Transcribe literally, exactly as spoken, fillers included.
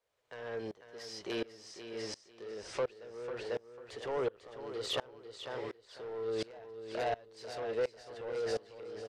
and this is, is the first ever, first ever tutorial on this channel, this channel. So yeah, uh, it's a Sony Vegas tutorial.